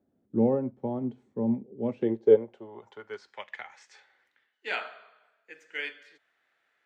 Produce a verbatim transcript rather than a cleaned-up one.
Lauren Pond from Washington to, to this podcast. Yeah, it's great